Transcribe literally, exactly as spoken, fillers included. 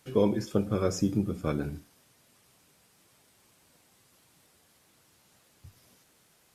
Der Kirschbaum ist von Parasiten befallen.